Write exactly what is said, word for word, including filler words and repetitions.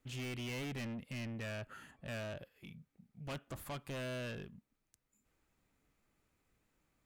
G eighty-eight and and uh, uh, what the fuck uh,